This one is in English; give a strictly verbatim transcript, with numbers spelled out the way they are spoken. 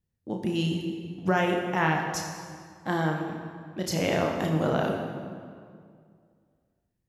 will be right at um, Mateo and Willow.